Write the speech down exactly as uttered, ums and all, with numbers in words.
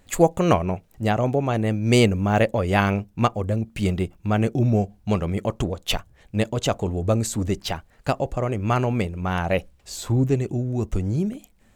Chuok nono, nyarombo mane min mare oyang' ma odang' piende mane umo mondo mi otuo cha. Ne ochako luwo bang' sudhe cha, ka oparo ni mano min mare. Sudhe ne owuotho nyime